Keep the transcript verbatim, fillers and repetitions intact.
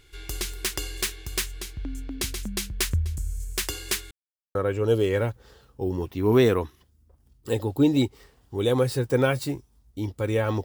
Una ragione vera o un motivo vero. Ecco, quindi vogliamo essere tenaci, impariamo